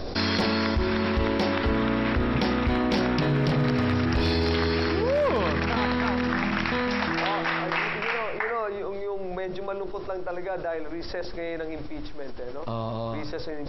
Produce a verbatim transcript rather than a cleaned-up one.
Medyo malungkot lang talaga dahil recess ngayon ng impeachment, eh, no? Uh, recess ngayon